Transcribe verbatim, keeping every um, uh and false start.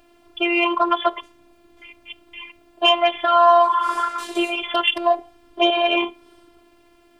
que viven con nosotros. En eso diviso yo.